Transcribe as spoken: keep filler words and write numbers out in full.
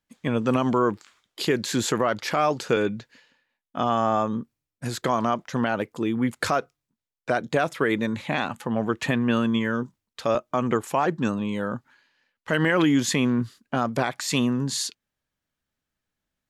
you know, the number of kids who survive childhood um, has gone up dramatically. We've cut that death rate in half from over ten million a year to under five million a year, primarily using uh, vaccines.